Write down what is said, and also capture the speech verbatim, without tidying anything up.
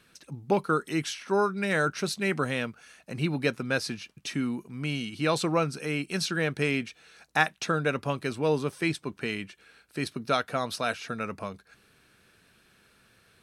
booker extraordinaire, Tristan Abraham, and he will get the message to me. He also runs a Instagram page at Turned Out a Punk, as well as a Facebook page, facebook.com slash Turned Out a Punk.